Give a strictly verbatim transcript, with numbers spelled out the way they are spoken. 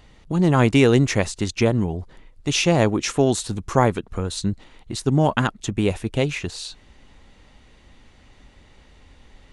When an ideal interest is general, the share which falls to the private person is the more apt to be efficacious.